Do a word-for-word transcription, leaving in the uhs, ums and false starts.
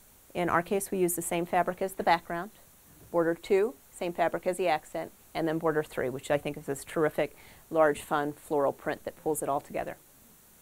In our case, we use the same fabric as the background. Border two, same fabric as the accent, and then border three, which I think is this terrific, large, fun floral print that pulls it all together.